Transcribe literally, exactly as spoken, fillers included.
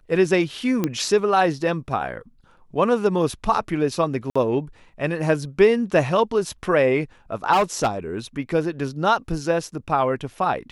It is a huge civilized empire, one of the most populous on the globe, and it has been the helpless prey of outsiders because it does not possess the power to fight.